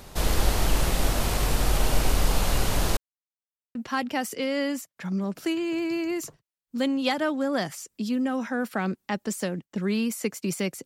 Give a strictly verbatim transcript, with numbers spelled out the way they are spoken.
The podcast is, drumroll please, Lynetta Willis. You know her from episode three sixty-six,